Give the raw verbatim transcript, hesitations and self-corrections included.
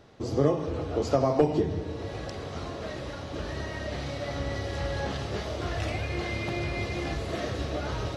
Zwrot, postawa bokiem.